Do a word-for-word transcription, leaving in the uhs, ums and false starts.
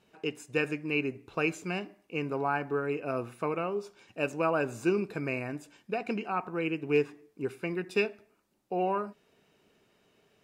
its designated placement in the library of photos, as well as zoom commands that can be operated with your fingertip or